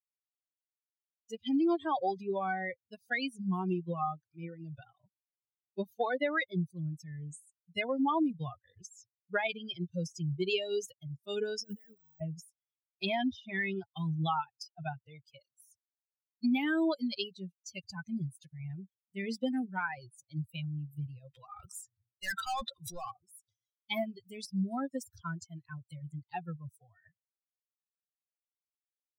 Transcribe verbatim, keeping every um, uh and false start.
Depending on how old you are, the phrase mommy blog may ring a bell. Before there were influencers, there were mommy bloggers, writing and posting videos and photos of their lives and sharing a lot about their kids. Now, in the age of TikTok and Instagram, there's been a rise in family video blogs. They're called vlogs, and there's more of this content out there than ever before.